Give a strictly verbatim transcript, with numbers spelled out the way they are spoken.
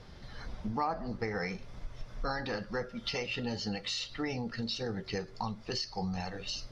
Roddenberry earned a reputation as an extreme conservative on fiscal matters.